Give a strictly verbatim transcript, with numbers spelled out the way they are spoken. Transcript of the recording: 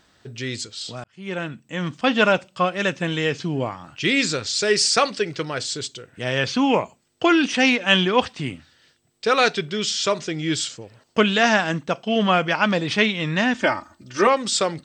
Jesus. وأخيرا انفجرت قائلة ليسوع. Jesus, say something to my sister. يا يسوع قل شيئا لأختي. Tell her to do something useful. قل لها أن تقوم بعمل شيء نافع. Drum some